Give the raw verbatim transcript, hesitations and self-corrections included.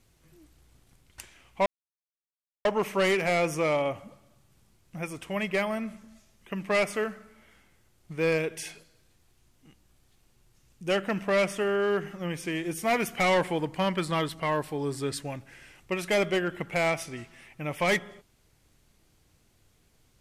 Harbor Freight has a has a twenty gallon compressor that their compressor, let me see, it's not as powerful, the pump is not as powerful as this one, but it's got a bigger capacity. And if I